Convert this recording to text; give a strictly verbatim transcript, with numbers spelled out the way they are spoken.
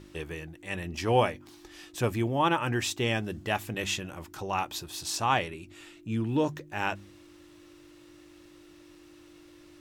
live in and enjoy. So if you want to understand the definition of collapse of society, you look at